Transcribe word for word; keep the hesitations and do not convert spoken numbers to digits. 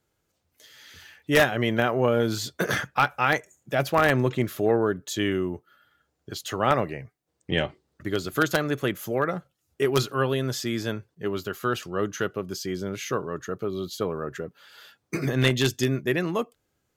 Yeah, I mean, that was I, I that's why I'm looking forward to this Toronto game. Yeah. Because the first time they played Florida, it was early in the season. It was their first road trip of the season. It was a short road trip. It was still a road trip. And they just didn't they didn't look